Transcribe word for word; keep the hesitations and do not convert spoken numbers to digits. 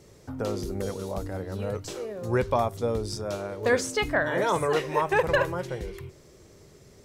Those the minute we walk out of here. I'm going to rip off those. Uh, They're stickers. I know, I'm going to rip them off and put them on my fingers.